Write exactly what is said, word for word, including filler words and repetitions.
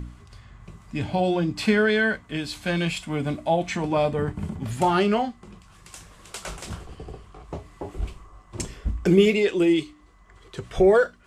The whole interior is finished with an ultra leather vinyl. Immediately to port,